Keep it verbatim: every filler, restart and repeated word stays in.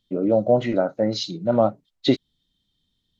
有用工具来分析。那么这